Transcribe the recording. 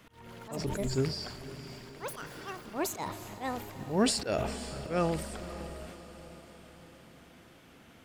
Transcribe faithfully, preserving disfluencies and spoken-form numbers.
Puzzle okay. pieces. More stuff. Well. More stuff. Well.